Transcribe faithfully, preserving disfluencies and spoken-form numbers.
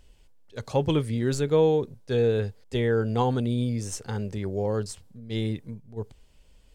a couple of years ago, the their nominees and the awards made were